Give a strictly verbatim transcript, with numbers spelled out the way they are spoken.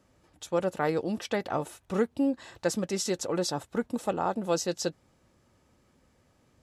zwei oder drei Jahre umgestellt auf Brücken, dass wir das jetzt alles auf Brücken verladen, was jetzt